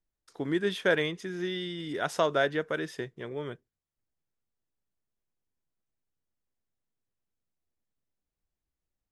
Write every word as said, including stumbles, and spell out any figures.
Comidas diferentes e a saudade ia aparecer em algum momento.